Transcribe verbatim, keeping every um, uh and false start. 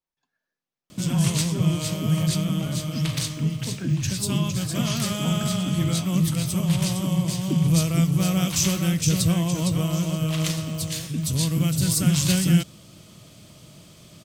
به نطق ورق ورق شده کتابت تربت سجده